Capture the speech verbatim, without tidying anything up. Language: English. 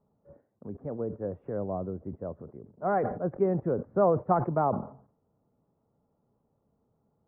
And we can't wait to share a lot of those details with you. All right, let's get into it. So let's talk about